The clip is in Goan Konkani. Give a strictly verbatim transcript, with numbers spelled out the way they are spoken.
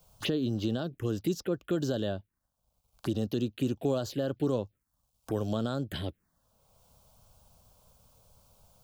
आमच्या इंजिनाक भलतीच कटकट जाल्या. कितें तरी किरकोळ आसल्यार पुरो, पूण मनांत धाक.